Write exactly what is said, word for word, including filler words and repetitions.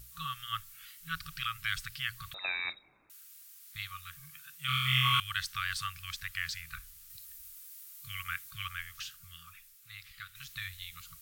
paikkaamaan. Jatkotilanteesta kiekko tulee viivalle ja uudestaan ja Saint Louis tekee siitä kolme yksi maali. Niin, käytännössä tyhjiä, koska